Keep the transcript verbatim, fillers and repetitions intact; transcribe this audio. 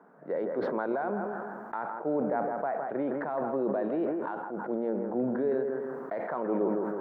Iaitu semalam aku dapat recover balik aku punya Google account dulu.